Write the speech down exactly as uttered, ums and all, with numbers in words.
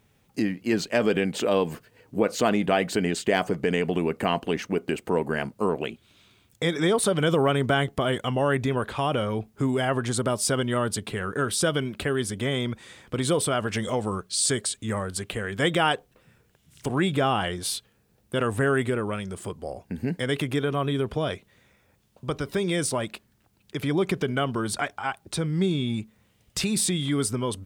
is evidence of what Sonny Dykes and his staff have been able to accomplish with this program early. And they also have another running back by Amari DeMercado, who averages about seven yards a carry, or seven carries a game, but he's also averaging over six yards a carry. They got three guys that are very good at running the football, mm-hmm. and they could get it on either play. But the thing is, like, if you look at the numbers, I, I, to me, T C U is the most